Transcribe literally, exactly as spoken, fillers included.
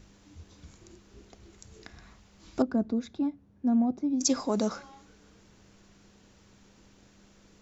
покатушки на мотовездеходах